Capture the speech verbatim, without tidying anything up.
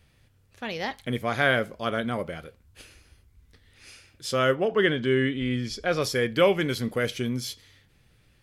Funny that. And if I have, I don't know about it. So what we're going to do is, as I said, delve into some questions.